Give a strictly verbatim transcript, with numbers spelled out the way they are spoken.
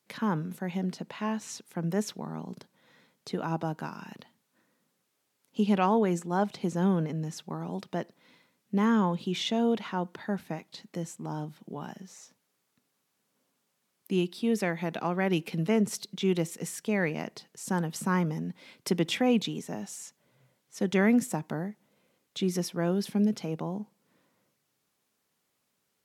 come for him to pass from this world to Abba God. He had always loved his own in this world, but now he showed how perfect this love was. The accuser had already convinced Judas Iscariot, son of Simon, to betray Jesus. So during supper, Jesus rose from the table,